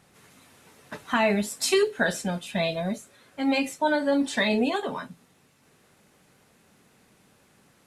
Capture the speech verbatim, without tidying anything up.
hires two personal trainers and makes one of them train the other one.